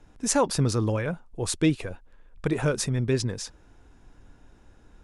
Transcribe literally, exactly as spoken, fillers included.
This helps him as a lawyer or speaker, but it hurts him in business.